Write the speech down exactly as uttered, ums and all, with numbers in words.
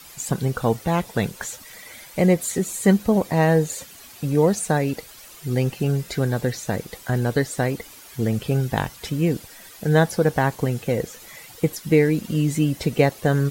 something called backlinks. And it's as simple as your site linking to another site, another site linking back to you. And that's what a backlink is. It's very easy to get them